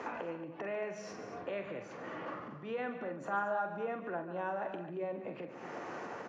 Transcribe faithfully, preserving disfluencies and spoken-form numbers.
en tres ejes: bien pensada, bien planeada y bien ejecutada.